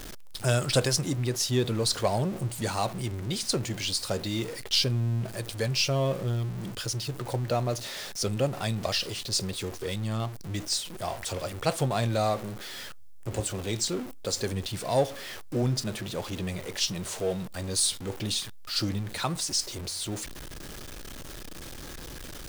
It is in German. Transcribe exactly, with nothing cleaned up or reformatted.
Äh, stattdessen eben jetzt hier The Lost Crown und wir haben eben nicht so ein typisches drei D-Action-Adventure äh, präsentiert bekommen damals, sondern ein waschechtes Metroidvania mit ja, zahlreichen Plattformeinlagen, eine Portion Rätsel, das definitiv auch, und natürlich auch jede Menge Action in Form eines wirklich schönen Kampfsystems. So viel